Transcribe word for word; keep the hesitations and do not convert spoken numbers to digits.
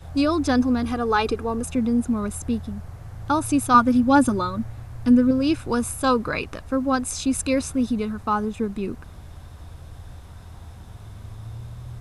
The old gentleman had alighted while Mister Dinsmore was speaking. Elsie saw that he was alone, and the relief was so great that for once she scarcely heeded her father's rebuke.